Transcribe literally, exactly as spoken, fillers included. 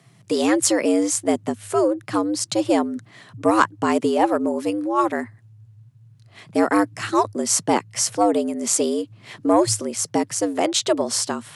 The answer is that the food comes to him, brought by the ever-moving water. There are countless specks floating in the sea, mostly specks of vegetable stuff.